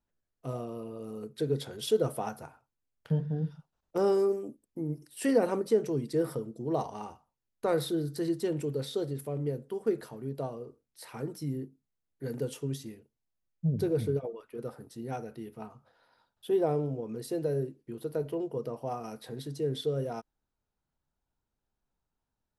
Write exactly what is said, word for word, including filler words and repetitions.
呃这个城市的发展。嗯哼，嗯嗯，虽然他们建筑已经很古老啊，但是这些建筑的设计方面都会考虑到残疾人的出行，这个是嗯嗯让我觉得很惊讶的地方。虽然我们现在，比如说在中国的话，城市建设呀。